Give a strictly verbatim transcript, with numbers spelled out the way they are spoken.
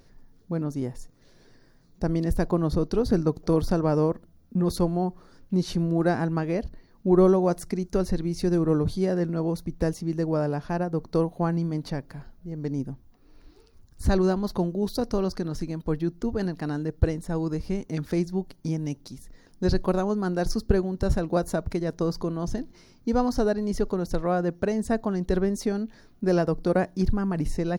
Buenos días. También está con nosotros el doctor Salvador Nozomo Nishimura Almaguer, urólogo adscrito al Servicio de Urología del nuevo Hospital Civil de Guadalajara, doctor Juani Menchaca. Bienvenido. Saludamos con gusto a todos los que nos siguen por YouTube, en el canal de Prensa U D G, en Facebook y en X. Les recordamos mandar sus preguntas al WhatsApp que ya todos conocen y vamos a dar inicio con nuestra rueda de prensa con la intervención de la doctora Irma Marisela